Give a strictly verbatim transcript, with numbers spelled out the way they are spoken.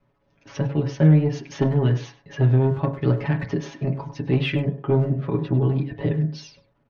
Cephalocereus senilis is a very popular cactus in cultivation, grown for its woolly appearance.